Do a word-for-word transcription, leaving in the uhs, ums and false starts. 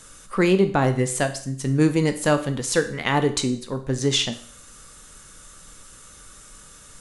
created by this substance and moving itself into certain attitudes or position.